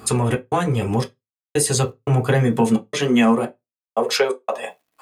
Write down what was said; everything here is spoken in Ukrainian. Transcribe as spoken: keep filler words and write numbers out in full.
Самоврядування може вважатися законом окремі повноваження органів виконавчої влади.